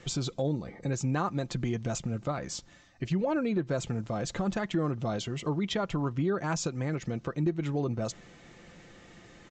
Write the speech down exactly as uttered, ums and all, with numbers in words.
Purposes only, and is not meant to be investment advice. If you want or need investment advice, contact your own advisors or reach out to Revere Asset Management for individual investment.